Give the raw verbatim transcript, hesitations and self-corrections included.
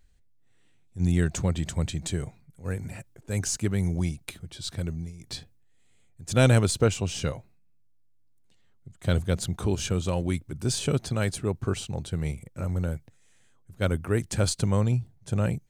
in the year twenty twenty-two. We're in Thanksgiving week, which is kind of neat. And tonight I have a special show. We've kind of got some cool shows all week, but this show tonight's real personal to me. And I'm going to, we've got a great testimony tonight.